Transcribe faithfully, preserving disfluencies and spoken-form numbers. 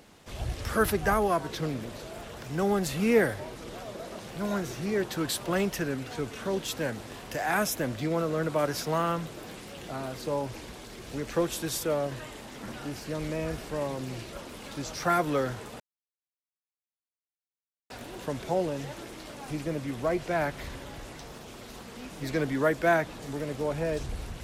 Perfect dawah opportunities. No one's here. No one's here to explain to them, to approach them, to ask them, do you want to learn about Islam? Uh, so we approached this, uh, this young man from, this traveler from Poland. He's going to be right back. He's going to be right back. We're going to go ahead